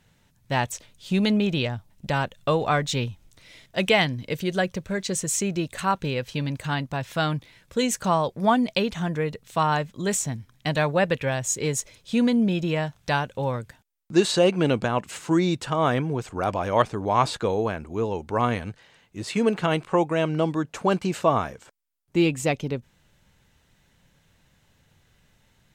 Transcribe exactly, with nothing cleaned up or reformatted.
That's human media dot org. Again, if you'd like to purchase a C D copy of Humankind by phone, please call one eight hundred five listen, and our web address is human media dot org. This segment about free time with Rabbi Arthur Waskow and Will O'Brien is Humankind program number twenty-five. The executive